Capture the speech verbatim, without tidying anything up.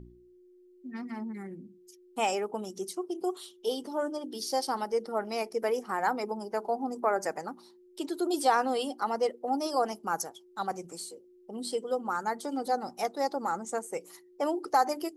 হুম হুম হুম। হ্যাঁ, এরকমই কিছু, কিন্তু এই ধরনের বিশ্বাস আমাদের ধর্মে একেবারেই হারাম এবং এটা কখনোই করা যাবে না। কিন্তু তুমি জানোই আমাদের অনেক অনেক মাজার আমাদের দেশে, এবং সেগুলো মানার জন্য জানো এত এত মানুষ আছে, এবং তাদেরকে